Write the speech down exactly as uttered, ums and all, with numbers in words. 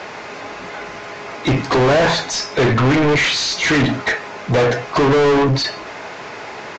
It left a greenish streak that glowed